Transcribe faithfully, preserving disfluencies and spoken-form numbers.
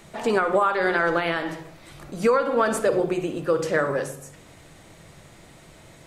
Protecting our water and our land, you're the ones that will be the eco-terrorists.